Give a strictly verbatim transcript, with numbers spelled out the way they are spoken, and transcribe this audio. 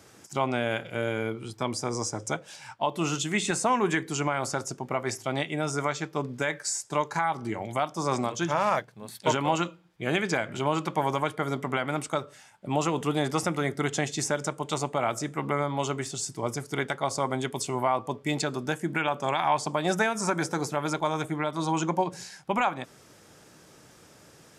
strony, yy, że tam serce za serce. Otóż rzeczywiście są ludzie, którzy mają serce po prawej stronie i nazywa się to dekstrokardią. Warto zaznaczyć, no tak, no że może... Ja nie wiedziałem, że może to powodować pewne problemy, na przykład może utrudniać dostęp do niektórych części serca podczas operacji. Problemem może być też sytuacja, w której taka osoba będzie potrzebowała podpięcia do defibrylatora, a osoba nie zdająca sobie z tego sprawy zakłada defibrylator, założy go po poprawnie.